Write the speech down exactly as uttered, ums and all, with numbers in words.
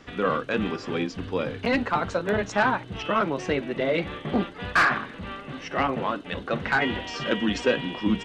There are endless ways to play. Hancock's under attack. Strong will save the day. Ooh, ah! Strong want milk of kindness. Every set includes